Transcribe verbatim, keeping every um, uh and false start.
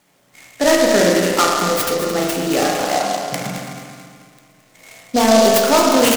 But I prefer to be optimistic with my C D R file. Now, it's called